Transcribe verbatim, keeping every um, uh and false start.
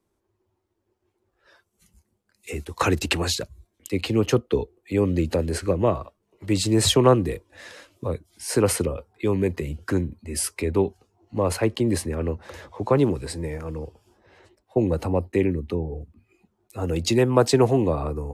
えっと、借りてきました。で、昨日ちょっと読んでいたんですが、まあ、ビジネス書なんで、まあ、スラスラ読めていくんですけど、まあ最近ですね、あの、他にもですね、あの、本が溜まっているのと、あの、一年待ちの本が、あの、